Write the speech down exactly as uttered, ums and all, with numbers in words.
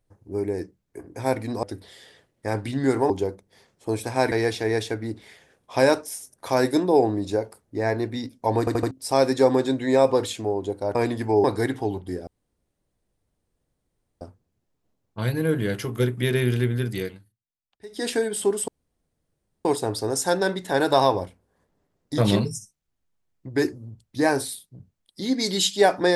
Böyle her gün artık yani bilmiyorum ama olacak. Sonuçta her yaşa yaşa bir hayat kaygın da olmayacak. Yani bir amacı sadece amacın dünya barışı mı olacak artık? Aynı gibi oldu. Ama garip olurdu ya. Aynen öyle ya. Çok garip bir yere evrilebilirdi yani. Peki ya şöyle bir soru sorsam sana. Senden bir tane daha var. Tamam. İkiniz be- yani s- iyi bir ilişki yapmaya